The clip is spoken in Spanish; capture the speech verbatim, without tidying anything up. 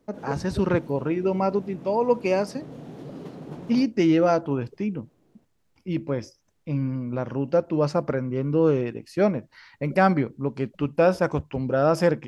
hace su recorrido matutino, todo lo que hace y te lleva a tu destino. Y pues en la ruta tú vas aprendiendo de lecciones. En cambio, lo que tú estás acostumbrado a hacer,